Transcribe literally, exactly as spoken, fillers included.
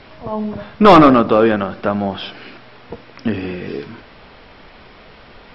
No, no, no, todavía no. Estamos... Eh,